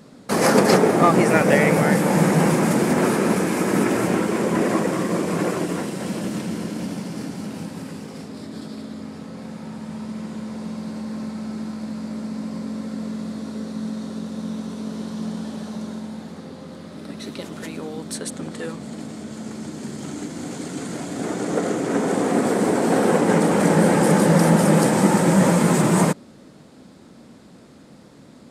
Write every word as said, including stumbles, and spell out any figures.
Oh, he's not there anymore. It's getting pretty old system too.